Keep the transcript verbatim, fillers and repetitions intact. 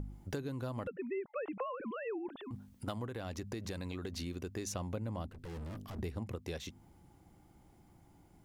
സിദ്ധഗംഗാ മഠത്തിന്റെ പരിപാവനമായ ഊർജ്ജം നമ്മുടെ രാജ്യത്തെ ജനങ്ങളുടെ ജീവിതത്തെ സമ്പന്നമാക്കട്ടെ എന്ന് അദ്ദേഹം പ്രത്യാശിച്ചു.